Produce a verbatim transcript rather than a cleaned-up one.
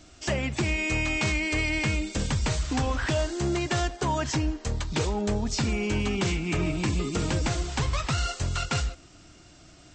谁听？我恨你的多情又无情。